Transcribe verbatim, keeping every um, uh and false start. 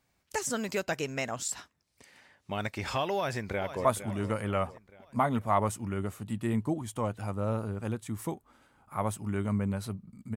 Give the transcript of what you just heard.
Tässä on nyt jotakin menossa. Mä ainakin haluaisin reagoida. Arbejdsulykker eller mangel på arbejdsulykker, fordi det er en god historie, der har været relativt få arbejdsulykker, men altså